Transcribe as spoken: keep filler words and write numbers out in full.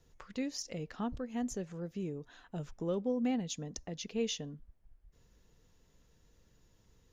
produced a comprehensive review of global management education.